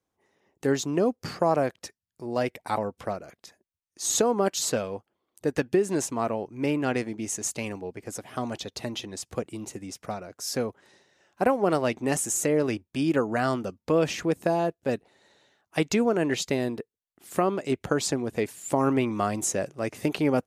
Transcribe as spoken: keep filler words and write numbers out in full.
There's no product like our product. So much so that the business model may not even be sustainable because of how much attention is put into these products. So I don't want to like necessarily beat around the bush with that, but I do want to understand from a person with a farming mindset, like thinking about